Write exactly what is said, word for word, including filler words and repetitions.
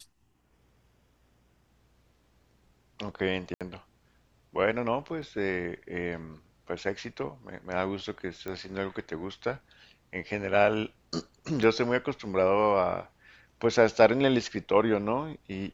Ok, entiendo. Bueno, no, pues, eh, em, pues éxito. Me, me da gusto que estés haciendo algo que te gusta. En general, yo estoy muy acostumbrado a, pues, a estar en el escritorio, ¿no? Y,